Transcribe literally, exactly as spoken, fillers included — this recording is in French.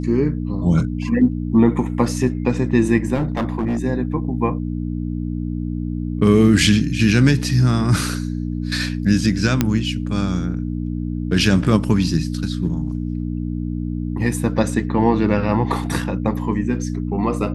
que, bon, Ouais. même pour passer, passer tes examens, t'improvisais à l'époque ou pas? Euh, j'ai j'ai jamais été un. Les examens, oui, je suis pas. euh, bah, J'ai un peu improvisé, c'est très souvent. Ouais. Et ça passait comment généralement quand t'improvisais? Parce que pour moi, ça